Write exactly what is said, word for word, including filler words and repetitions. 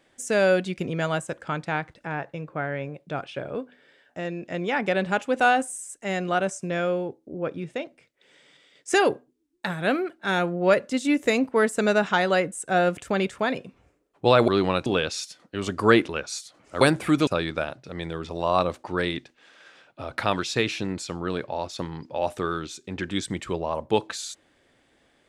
So you can email us at contact at inquiring dot show. And, and yeah, get in touch with us and let us know what you think. So, Adam, uh, what did you think were some of the highlights of twenty twenty? Well, I really wanted to list. It was a great list. I went through the, I'll tell you that. I mean, there was a lot of great uh, conversations, some really awesome authors introduced me to a lot of books.